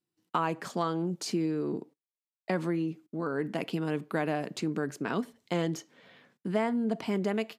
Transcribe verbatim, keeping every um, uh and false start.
I clung to every word that came out of Greta Thunberg's mouth. And then the pandemic